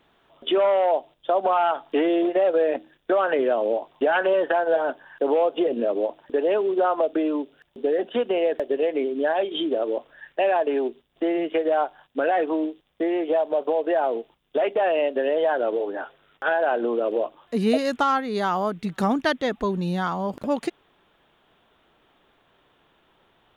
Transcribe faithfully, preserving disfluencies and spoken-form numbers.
ကျော်ဆောက်ပါဒီနဲ့ပဲလွှမ်းနေတာပေါ့ရာနေဆန်းဆန်းသဘောဖြစ်နေတာပေါ့တရင်ဦးစားမပေးဘူးတရင်ဖြစ်နေတဲ့တရင်တွေအများကြီးရှိတာပေါ့အဲ့ဒါတွေကိုတေးသေးချာချာမလိုက်ဘူးတေးသေးချာမပေါ်ပြဘူးလိုက်တတ်ရင်တရင်ရတာပေါ့ဗျာအဲ့ဒါလိုတာပေါ့အရေးအသားတွေရောဒီခေါင်းတက်တဲ့ပုံတွေရောဟုတ်